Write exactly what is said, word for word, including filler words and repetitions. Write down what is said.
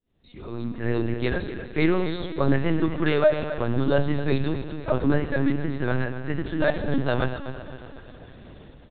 yo ni siquiera, pero cuando haces tu prueba, cuando lo haces Facebook, automáticamente se van a desplazar.